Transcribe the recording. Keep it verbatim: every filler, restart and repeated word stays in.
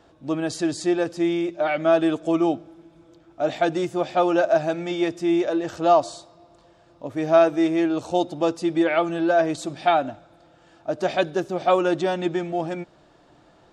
ضمن سلسلة أعمال القلوب الحديث حول أهمية الإخلاص، وفي هذه الخطبة بعون الله سبحانه أتحدث حول جانب مهم